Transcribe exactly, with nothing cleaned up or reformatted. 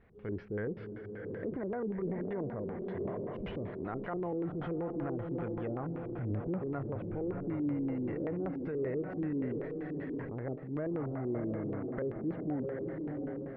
Ευχαριστές. Είχα κάνει την πολιτική οργάνωση. Να κάνω ίσως εγώ την αρχή, παιδιά, και να σας πω ότι ένας έτσι αγαπημένος μου παίκτης που